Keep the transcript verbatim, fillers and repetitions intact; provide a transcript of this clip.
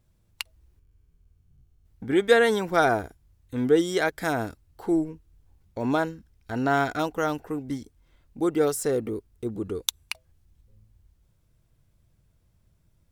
Biribiara nyi hɔ a mbra yi aka a kuw, ɔman anaa ankorankor bi bodua ɔsɛɛ do ebu do.